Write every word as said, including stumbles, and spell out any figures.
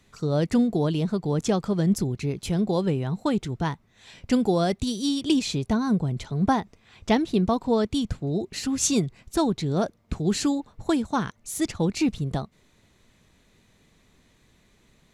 和中国联合国教科文组织全国委员会主办，中国第一历史档案馆承办。展品包括地图、书信、奏折、图书、绘画、丝绸制品等。